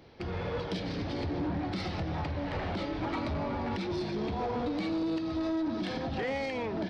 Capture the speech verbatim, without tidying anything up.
Gene!